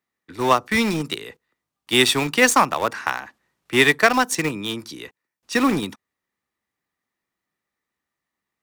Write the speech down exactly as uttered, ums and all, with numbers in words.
Lua Punin de Geshun Kesan Dawatan, Pir Karma Tsinin Yinji, Jilunin.